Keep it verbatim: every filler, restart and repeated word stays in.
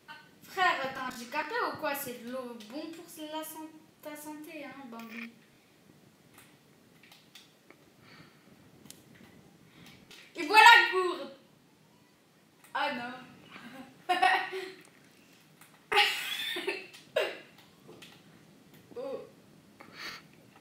Frère, t'es handicapé ou quoi? C'est de l'eau bon pour la san ta santé, hein, Bambi. Et voilà la gourde. Ah non.